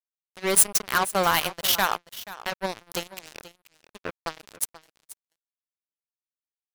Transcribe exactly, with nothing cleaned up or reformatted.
There isn't an alpha light in the shop. I won't endanger you.